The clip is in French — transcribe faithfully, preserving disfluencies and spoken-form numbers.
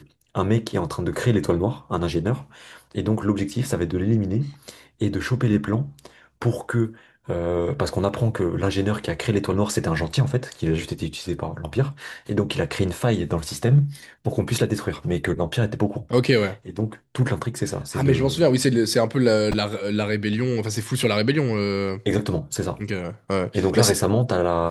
un mec qui est en train de créer l'étoile noire, un ingénieur. Et donc l'objectif, ça va être de l'éliminer et de choper les plans pour que... euh, parce qu'on apprend que l'ingénieur qui a créé l'étoile noire, c'était un gentil en fait, qui a juste été utilisé par l'Empire. Et donc il a créé une faille dans le système pour qu'on puisse la détruire, mais que l'Empire était pas au courant. Ok, ouais. Et donc toute l'intrigue, c'est ça. C'est Ah, mais je m'en de... souviens, oui, c'est le- c'est un peu la, la, la rébellion. Enfin, c'est fou sur la rébellion. euh. Exactement, c'est ça. Ok, ouais. Ouais. Et donc là, Bah, c'est récemment, t'as la,